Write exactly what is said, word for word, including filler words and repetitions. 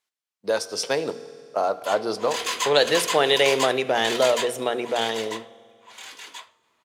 that's sustainable. I, I just don't. Well, at this point, it ain't money buying love. It's money buying